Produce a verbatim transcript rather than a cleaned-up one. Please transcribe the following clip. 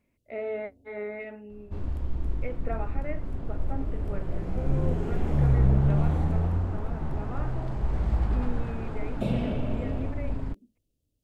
Eh, eh, el trabajar es bastante fuerte. Todo prácticamente trabajo, trabajo, trabajo, trabajo. Y de ahí tienes un día libre